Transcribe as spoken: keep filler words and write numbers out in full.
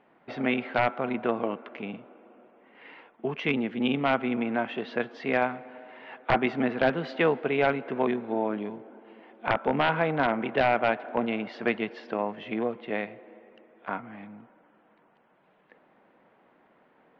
sme ich chápali do hĺbky. Učiň vnímavými naše srdcia, aby sme s radosťou prijali Tvoju vôľu a pomáhaj nám vydávať o nej svedectvo v živote. Amen.